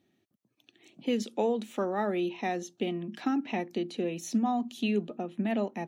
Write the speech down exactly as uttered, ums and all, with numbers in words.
His old Ferrari has been compacted to a small cube of metal at